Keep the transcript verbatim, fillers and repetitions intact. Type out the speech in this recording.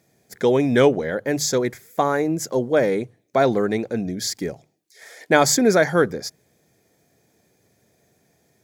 It's going nowhere, and so it finds a way by learning a new skill. Now, as soon as I heard this,